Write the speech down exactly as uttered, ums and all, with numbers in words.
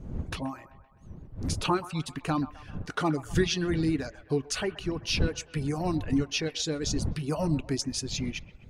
climb. It's time for you to become the kind of visionary leader who'll take your church beyond and your church services beyond business as usual.